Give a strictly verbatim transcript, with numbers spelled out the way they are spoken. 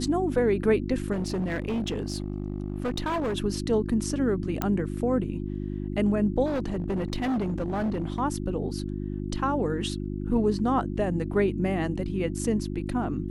was no very great difference in their ages, for Towers was still considerably under forty, and when Bold had been attending the London hospitals, Towers, who was not then the great man that he had since become,